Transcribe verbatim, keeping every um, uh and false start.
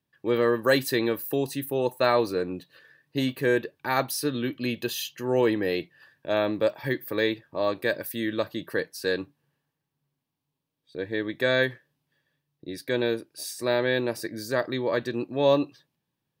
with a rating of forty-four thousand. He could absolutely destroy me, um, but hopefully I'll get a few lucky crits in. So here we go. He's going to slam in. That's exactly what I didn't want.